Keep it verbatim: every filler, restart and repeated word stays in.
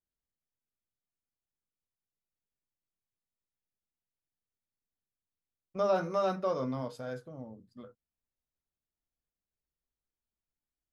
No dan, no dan todo, ¿no? O sea, es como,